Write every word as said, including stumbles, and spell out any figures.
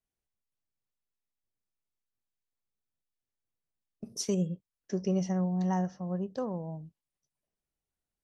Sí. ¿Tú tienes algún helado favorito o...?